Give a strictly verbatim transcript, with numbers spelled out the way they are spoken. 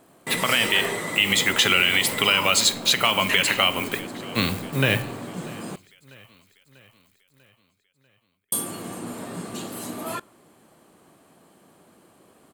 Parempi ihmisyksilöiden, niin niistä tulee vaan siis sekaavampi ja sekaavampi. Mm. Ne.